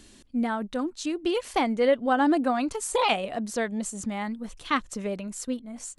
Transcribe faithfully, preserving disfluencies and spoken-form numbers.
"Now don't you be offended at what I'm a-going to say," observed Missus Mann, with captivating sweetness.